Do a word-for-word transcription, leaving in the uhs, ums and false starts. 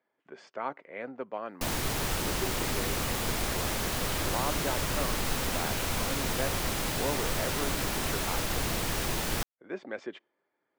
The stock and the bond market. Schwab dot com slash bond investing or wherever you get your podcasts. This message